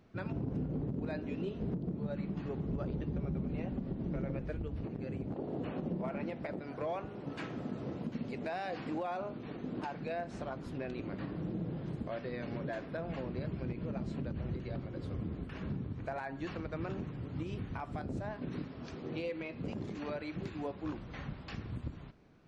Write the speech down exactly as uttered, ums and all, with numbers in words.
enam bulan Juni dua ribu dua puluh dua hidup teman-teman ya. Kilometer dua puluh tiga ribu. Warnanya pattern brown. Kita jual harga seratus sembilan puluh lima. Kalau ada yang mau datang, mau lihat, mau nego, langsung datang di Ahmad Showroom. Kita lanjut teman-teman di Avanza D-Matic dua ribu dua puluh.